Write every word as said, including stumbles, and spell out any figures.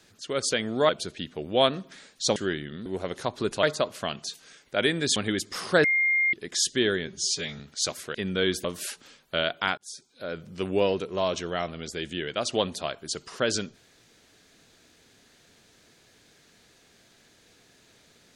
It's worth saying right types of people. One, some room will have a couple of types up front. That in this one who is presently experiencing suffering in those of uh, at uh, the world at large around them as they view it. That's one type. It's a present